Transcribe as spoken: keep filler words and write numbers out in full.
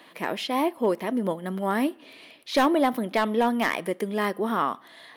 khảo sát hồi tháng mười một năm ngoái. sáu mươi lăm phần trăm lo ngại về tương lai của họ.